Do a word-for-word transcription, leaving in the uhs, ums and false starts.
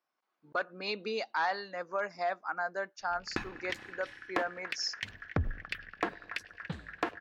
But maybe I'll never have another chance to get to the pyramids.